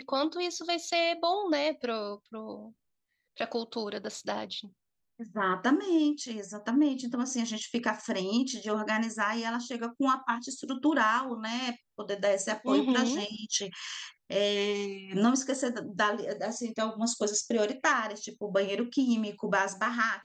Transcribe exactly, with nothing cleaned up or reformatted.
quanto isso vai ser bom, né, pro, pro, pra cultura da cidade. Exatamente, exatamente. Então, assim, a gente fica à frente de organizar e ela chega com a parte estrutural, né? Poder dar esse apoio para a Uhum, gente. É, não esquecer da, da- assim, de algumas coisas prioritárias, tipo banheiro químico, as barracas.